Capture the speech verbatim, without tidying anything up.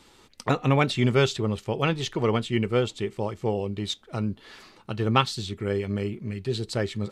And I went to university when I was four. When I discovered I went to university at forty-four and, dis- and I did a master's degree, and my, my dissertation was